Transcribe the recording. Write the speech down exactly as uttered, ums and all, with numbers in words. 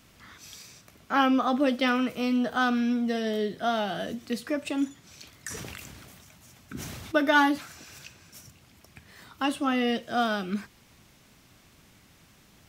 Um, I'll put it down in um, the uh, description. But guys, I just want to um,